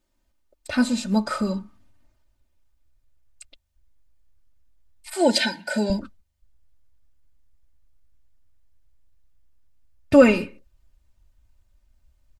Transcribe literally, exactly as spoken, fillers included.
它是什么科？妇产科。对，